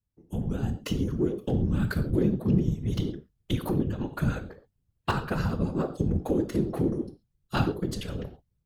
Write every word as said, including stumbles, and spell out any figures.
obwatirwe omu mwaka gw'enkumi ibiri ikumi na mukaaga akahababa omu kooti nkuru ahabw'okugira ngu